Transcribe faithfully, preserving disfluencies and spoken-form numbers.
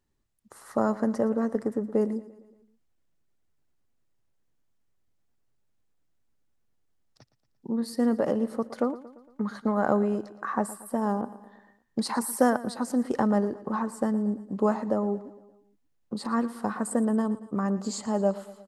ف... فانت اول واحدة جت في بالي. بص انا بقالي فترة مخنوقة قوي، حاسة مش حاسة مش حاسة ان في امل، وحاسة إن بوحدة، ومش عارفة، حاسة ان انا ما عنديش هدف.